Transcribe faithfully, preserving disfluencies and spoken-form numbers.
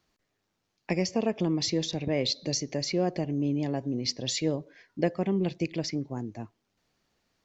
Aquesta reclamació serveix de citació a termini a l'Administració d'acord amb l'article cinquanta.